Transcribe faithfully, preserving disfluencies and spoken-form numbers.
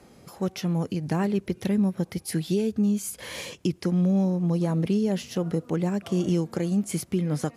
Хочемо і далі підтримувати цю єдність, і тому моя мрія, щоб поляки і українці спільно